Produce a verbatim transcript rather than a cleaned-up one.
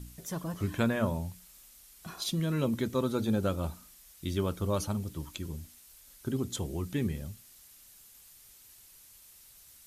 저건... 불편해요. 십 년을 넘게 떨어져 지내다가 이제 와 돌아와 사는 것도 웃기고. 그리고 저 올빼미예요.